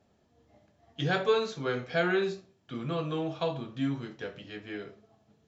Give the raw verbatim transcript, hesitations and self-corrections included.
It happens when parents do not know how to deal with their behaviour